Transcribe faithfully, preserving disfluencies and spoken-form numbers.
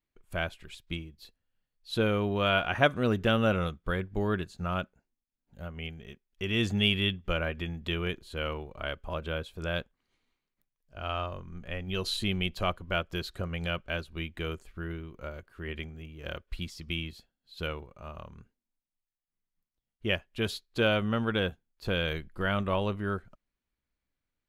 faster speeds. So uh, I haven't really done that on a breadboard. It's not, I mean, it, it is needed, but I didn't do it, so I apologize for that. Um, and you'll see me talk about this coming up as we go through uh, creating the uh, P C Bs. So um, yeah, just uh, remember to, to ground all of your